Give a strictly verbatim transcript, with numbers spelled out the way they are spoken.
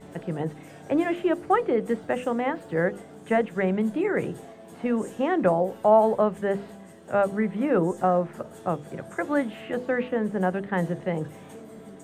documents. And, you know, she appointed the special master, Judge Raymond Dearie, to handle all of this uh, review of, of, you know, privilege assertions and other kinds of things.